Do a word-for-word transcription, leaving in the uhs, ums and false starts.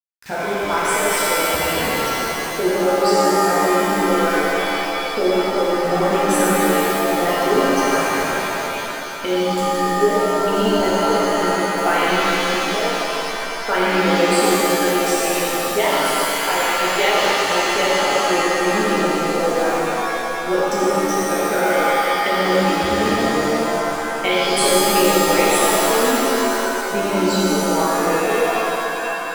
Recovery process for those in recovery who are going for morning something that will time. And with me, that finding finding those who really say, yes, I, I get it, I get what you're doing, or what didn't occur, and then you know, and it's okay to embrace that because you are